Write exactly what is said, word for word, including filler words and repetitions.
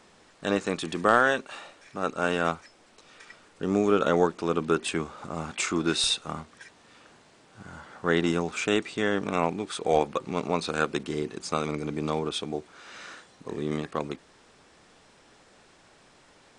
anything to debar it, but I uh, removed it. I worked a little bit to uh, through this uh, uh, radial shape here. You know, it looks odd, but once I have the gate, it's not even going to be noticeable. Believe me, probably